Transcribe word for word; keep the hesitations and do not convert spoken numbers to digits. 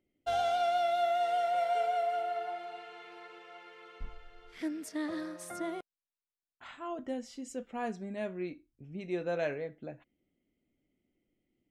Fantastic. How does she surprise me in every video that I react? Like,